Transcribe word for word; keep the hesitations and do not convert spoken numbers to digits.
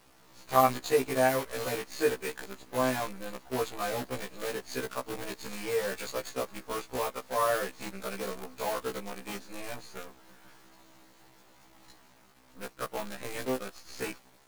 Time to take it out and let it sit a bit because it's brown. And then, of course, when I open it and let it sit a couple of minutes in the air, just like stuff you first pull out the fire, it's even going to get a little darker than what it is now. So lift up on the handle. That's safe